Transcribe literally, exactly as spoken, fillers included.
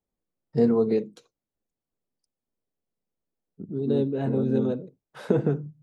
حلوة جدا. مين هيبقى أهلي وزمالك؟